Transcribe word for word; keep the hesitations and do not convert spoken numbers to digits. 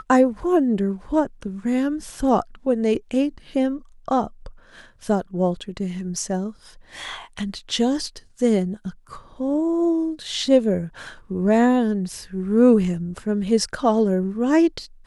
"I wonder what the rams thought when they ate him up," thought Walter to himself, and just then a cold shiver ran through him from his collar right